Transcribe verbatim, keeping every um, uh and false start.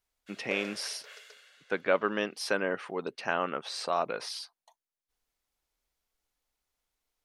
contains the government center for the town of Sodus.